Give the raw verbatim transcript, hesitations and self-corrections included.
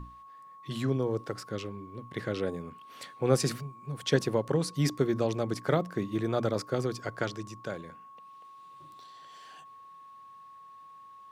юного, так скажем, ну, прихожанина. У нас есть ну, в чате вопрос: исповедь должна быть краткой или надо рассказывать о каждой детали?